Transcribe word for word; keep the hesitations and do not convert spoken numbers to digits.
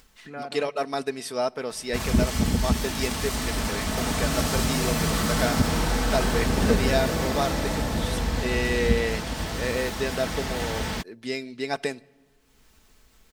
Claro. No quiero hablar mal de mi ciudad, pero sí hay que andar un poco más pendiente porque te ven como que andas perdido, que no está acá. Tal vez podría robarte, eh, eh, de andar como bien, bien atento.